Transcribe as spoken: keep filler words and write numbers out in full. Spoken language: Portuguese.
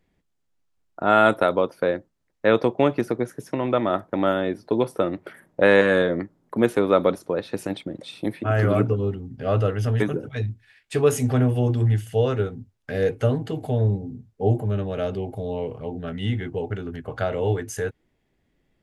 Ah, tá, boto fé. É, eu tô com um aqui, só que eu esqueci o nome da marca, mas eu tô gostando. É, comecei a usar Body Splash recentemente. Enfim, Ah, eu tudo de bom. adoro. Eu adoro, principalmente Pois quando é. vai. Tipo assim, quando eu vou dormir fora, é, tanto com ou com meu namorado ou com al- alguma amiga, igual quando eu dormi com a Carol, etcétera.